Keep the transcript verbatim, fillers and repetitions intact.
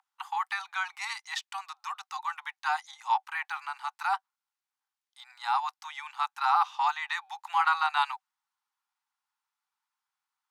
ಹೋಟೆಲ್ಗಳ್ಗೆ ಎಷ್ಟೊಂದು ದುಡ್ಡು ತಗೊಂಡ್ಬಿಟ್ಟ ಈ ಆಪರೇಟರ್ ನನ್ ಹತ್ರ. ಇನ್ಯಾವತ್ತೂ ಇವನ್ ಹತ್ರ ಹಾಲಿಡೇ ಬುಕ್ ಮಾಡಲ್ಲ ನಾನು.